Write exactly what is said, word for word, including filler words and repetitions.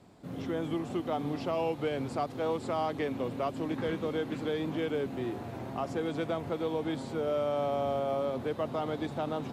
ჩვენ ზურგს უკან მუშაობენ სატყეო სააგენტოს, დაცული ტერიტორიების რეინჯერები, ასევე ზედამხედველობის დეპარტამენტის თანამშრომლები.